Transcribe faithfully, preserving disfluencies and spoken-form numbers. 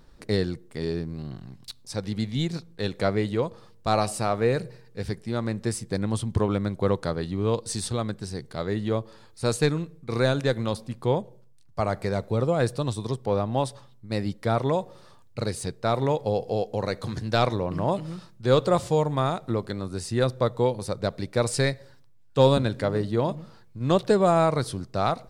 el, eh, o sea, dividir el cabello para saber efectivamente si tenemos un problema en cuero cabelludo, si solamente es el cabello. O sea, hacer un real diagnóstico para que de acuerdo a esto nosotros podamos medicarlo, recetarlo o, o, o recomendarlo, ¿no? Uh-huh. De otra forma, lo que nos decías, Paco, o sea, de aplicarse todo en el cabello, uh-huh. no te va a resultar